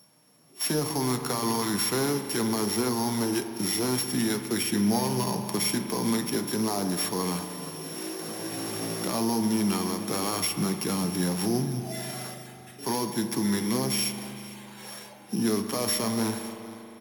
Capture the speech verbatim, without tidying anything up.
Φτιάχνουμε καλοριφέρ και μαζεύουμε ζέστη για το χειμώνα, όπως είπαμε και την άλλη φορά. Καλό μήνα να περάσουμε και να διαβούμε. Πρώτη του μηνός γιορτάσαμε